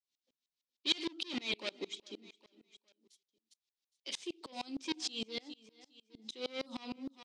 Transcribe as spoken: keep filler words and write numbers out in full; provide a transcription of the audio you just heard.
ये रुकिए, मैं एक और पूछती हूँ, ऐसी कौन सी चीज है जो हम